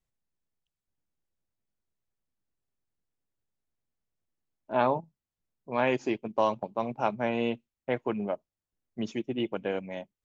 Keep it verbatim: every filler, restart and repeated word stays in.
เอ้าไม่สิคุณตองผมต้องทำให้ให้คุณแบบมีชีวิตที่ดีกว่าเดิมไง